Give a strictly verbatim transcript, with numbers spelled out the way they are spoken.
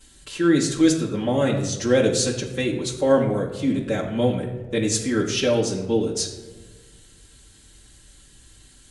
Curious twist of the mind, his dread of such a fate was far more acute at that moment than his fear of shells and bullets.